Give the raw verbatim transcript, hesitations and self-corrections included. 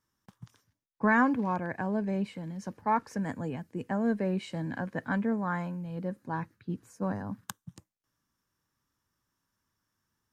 Groundwater elevation is approximately at the elevation of the underlying native black peat soil.